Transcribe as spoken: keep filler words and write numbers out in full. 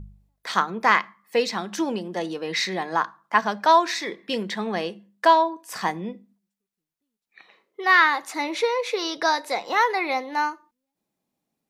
唐代非常著名的一位诗人了，他和高适并称为高岑。那岑参是一个怎样的人呢？